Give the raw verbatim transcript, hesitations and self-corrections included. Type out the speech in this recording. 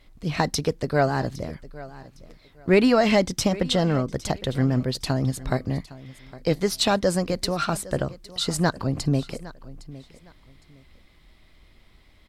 They had to get the girl out of there. Radio ahead to Tampa General, the detective remembers telling his partner. If this child doesn't get to a hospital, she's not going to make it.